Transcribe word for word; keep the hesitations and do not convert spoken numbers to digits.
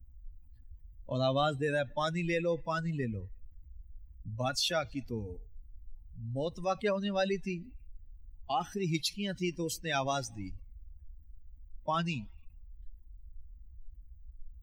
और आवाज दे रहा है पानी ले लो, पानी ले लो। बादशाह की तो मौत वाक़या होने वाली थी, आखिरी हिचकियां थी, तो उसने आवाज दी पानी।